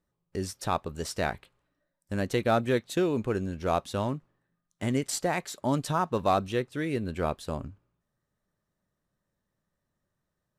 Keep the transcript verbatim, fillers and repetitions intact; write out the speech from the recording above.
is top of the stack. Then I take object two and put it in the drop zone, and it stacks on top of object three in the drop zone.